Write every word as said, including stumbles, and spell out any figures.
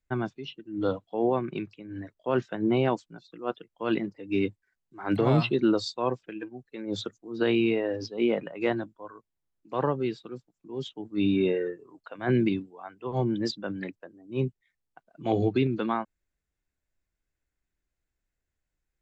ما فيش القوة، يمكن القوة الفنية وفي نفس الوقت القوة الإنتاجية. ما عندهمش آه. إلا الصرف اللي ممكن يصرفوه زي زي الأجانب بره. بره بيصرفوا فلوس وبي... وكمان بيبقوا عندهم نسبة من الفنانين موهوبين بمعنى